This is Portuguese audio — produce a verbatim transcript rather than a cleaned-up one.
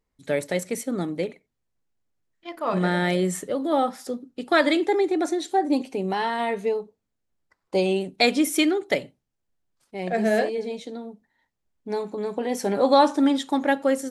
Stories, esqueci o nome dele. E agora? Mas eu gosto. E quadrinho também tem bastante quadrinho, que tem Marvel, tem. É D C não tem. É, Aham. D C a gente não, não, não coleciona. Eu gosto também de comprar coisas